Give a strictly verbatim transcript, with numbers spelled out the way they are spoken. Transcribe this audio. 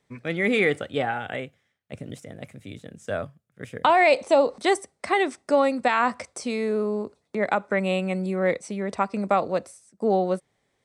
when you're here, it's like, yeah, I, I can understand that confusion. So for sure. All right. So just kind of going back to your upbringing, and you were, so you were talking about what school was